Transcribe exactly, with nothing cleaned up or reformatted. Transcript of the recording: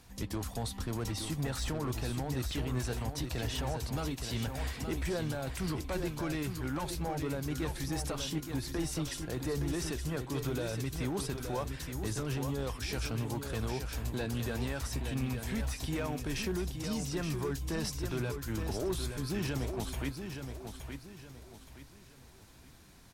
Météo France prévoit des submersions localement des Pyrénées-Atlantiques à la Charente-Maritime. Et puis elle n'a toujours pas décollé. Le lancement de la méga fusée Starship de SpaceX a été annulé cette nuit à cause de la météo cette fois. Les ingénieurs cherchent un nouveau créneau. La nuit dernière, c'est une fuite qui a empêché le dixième vol test de la plus grosse fusée jamais construite.